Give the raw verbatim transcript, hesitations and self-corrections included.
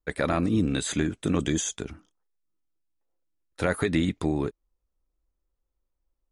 verkar han innesluten och dyster. Tragedi på